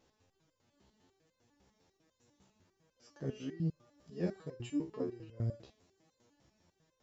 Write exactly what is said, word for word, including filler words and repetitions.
Скажи, я хочу полежать.